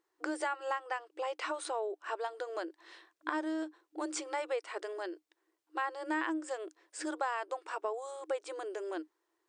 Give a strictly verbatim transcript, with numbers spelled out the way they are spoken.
गोजाम लांदां लाइट हाउसआव हाबलांदोंमोन आरो उनथिं नायबाय थादोंमोन मानोना आंजों सोरबा दंफाबावो बायदि मोनदोंमोन।